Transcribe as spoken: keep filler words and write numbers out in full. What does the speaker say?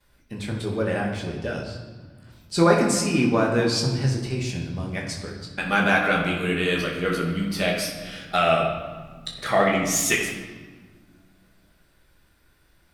in terms of what it actually does. So I can see why there's some hesitation among experts. And my background being what it is, like if there was a mutex uh, targeting six